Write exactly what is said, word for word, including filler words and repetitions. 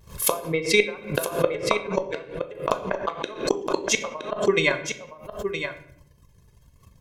Pharmacy ਦਾ pharmacy ਹੋ ਗਿਆ। ਮੈਂ ਅੰਦਰੋਂ ਕੁਝ ਉੱਚੀ ਆਵਾਜ਼ਾਂ ਸੁਣੀਆਂ ਸੁਣੀਆਂ